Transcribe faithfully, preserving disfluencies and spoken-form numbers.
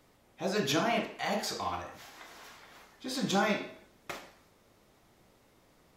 has a giant X on it. Just a giant